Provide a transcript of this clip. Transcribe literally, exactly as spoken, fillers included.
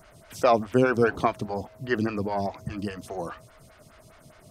felt very, very comfortable giving him the ball in game four.